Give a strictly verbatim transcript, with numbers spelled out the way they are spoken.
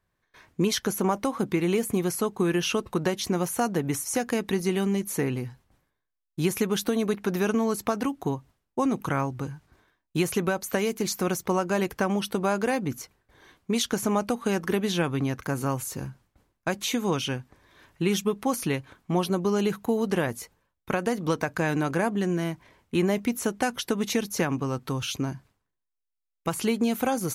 Мишка-самотоха перелез невысокую решетку дачного сада без всякой определенной цели. Если бы что-нибудь подвернулось под руку, он украл бы. Если бы обстоятельства располагали к тому, чтобы ограбить, Мишка-самотоха и от грабежа бы не отказался. Отчего же? Лишь бы после можно было легко удрать, продать блатакаю награбленное и напиться так, чтобы чертям было тошно. Последняя фраза